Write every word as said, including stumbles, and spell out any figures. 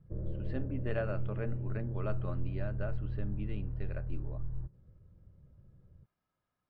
Zuzenbidera datorren hurrengo olatu handia da zuzenbide integratiboa.